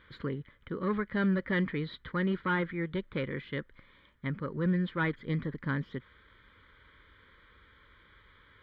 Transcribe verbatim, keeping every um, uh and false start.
to overcome the country's twenty-five year dictatorship and put women's rights into the Constitution.